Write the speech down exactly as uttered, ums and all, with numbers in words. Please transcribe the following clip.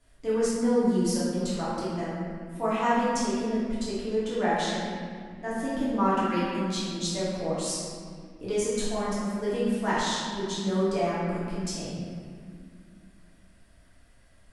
There was no use of interrupting them, for having taken a particular direction, nothing can moderate and change their course. It is a torrent of living flesh which no dam could contain.